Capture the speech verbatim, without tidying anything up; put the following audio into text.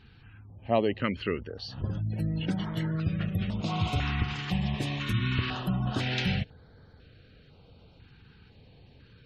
how they come through this.